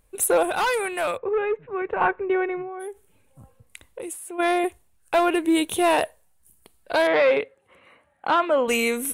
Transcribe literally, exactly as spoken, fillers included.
So I don't even know who these people are talking to anymore. I swear, I want to be a cat. Alright, I'm gonna leave.